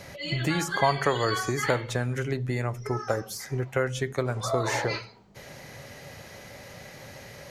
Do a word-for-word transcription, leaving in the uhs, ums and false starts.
These controversies have generally been of two types: liturgical and social.